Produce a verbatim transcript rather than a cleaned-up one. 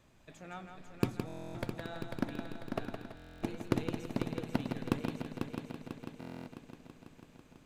Metronome, metronome, one, down, three, down. Bass, bass, finger, finger, bass, bass.